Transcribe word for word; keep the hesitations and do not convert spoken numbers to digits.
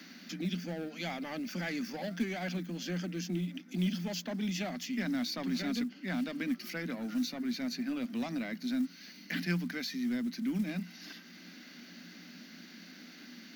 In ieder geval, ja, na een vrije val kun je eigenlijk wel zeggen. Dus in ieder geval stabilisatie. Ja, nou, stabilisatie, ja, daar ben ik tevreden over. Want stabilisatie is heel erg belangrijk. Er zijn echt heel veel kwesties die we hebben te doen. Hè.